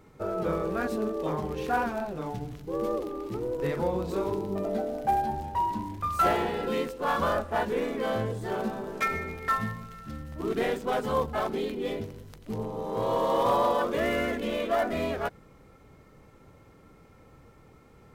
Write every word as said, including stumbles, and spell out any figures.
Le vin se penche à l'ombre des roseaux. C'est l'histoire fabuleuse où des oiseaux par milliers oh, d'une île miraculeuse.